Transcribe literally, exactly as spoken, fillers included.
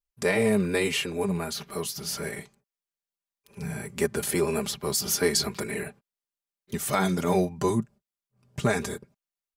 Damnation, what am I supposed to say? I get the feeling I'm supposed to say something here. You find that old boot? Plant it.